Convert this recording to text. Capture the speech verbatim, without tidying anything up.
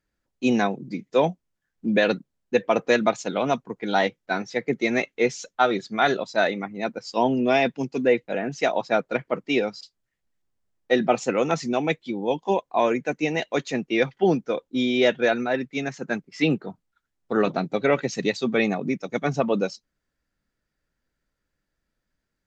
inaudito ver de parte del Barcelona, porque la distancia que tiene es abismal. O sea, imagínate, son nueve puntos de diferencia, o sea, tres partidos. El Barcelona, si no me equivoco, ahorita tiene ochenta y dos puntos y el Real Madrid tiene setenta y cinco. Por lo tanto, creo que sería súper inaudito. ¿Qué pensamos de eso?